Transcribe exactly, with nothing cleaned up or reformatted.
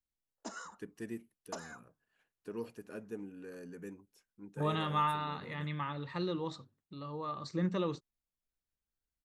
تبتدي ت- تروح تتقدم ل- لبنت. انت هو ايه انا رأيك في مع الموضوع يعني ده؟ مع الحل الوسط، اللي هو اصل انت لو